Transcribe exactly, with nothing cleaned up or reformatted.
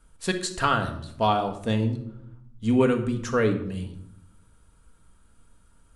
Six times, vile thing, you would have betrayed me.